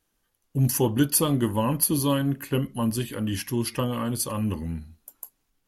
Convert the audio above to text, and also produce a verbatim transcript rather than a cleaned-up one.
Um vor Blitzern gewarnt zu sein, klemmt man sich an die Stoßstange eines anderen.